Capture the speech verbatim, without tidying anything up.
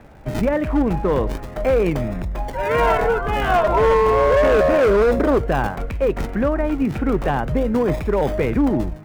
Mundial juntos en Te Veo en Ruta. Explora y disfruta de nuestro Perú.